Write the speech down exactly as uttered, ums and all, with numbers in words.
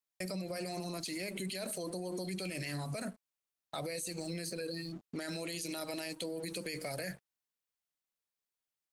का mobile on होना चाहिए, क्योंकि यार फोटो वोटो भी तो लेने हैं वहां पर। अब ऐसे घूमने से ले रहे हैं, मेमोरीज ना बनाए तो वो भी तो बेकार है।